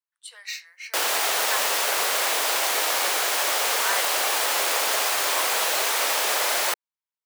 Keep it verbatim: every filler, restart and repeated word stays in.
确实是。